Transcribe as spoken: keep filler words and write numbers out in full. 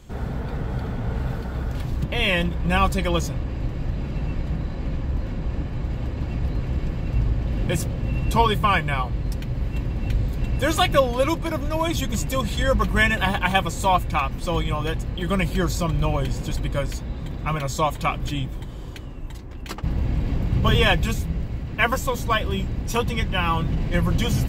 And now take a listen. It's totally fine now. There's like a little bit of noise you can still hear, but granted, I, I have a soft top, so you know that you're gonna hear some noise just because I'm in a soft top Jeep. But yeah, just ever so slightly tilting it down, it reduces